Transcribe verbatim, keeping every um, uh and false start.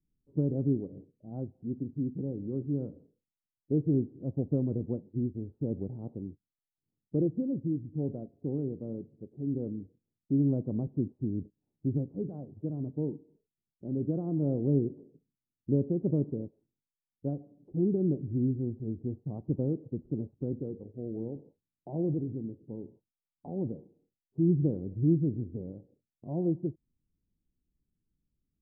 spread everywhere. As you can see today, you're here. This is a fulfillment of what Jesus said would happen. But as soon as Jesus told that story about the kingdom being like a mustard seed, he's like, hey guys, get on a boat. And they get on the lake. Now think about this. That kingdom that Jesus has just talked about that's going to spread out the whole world, all of it is in this boat. All of it. He's there. Jesus is there. All this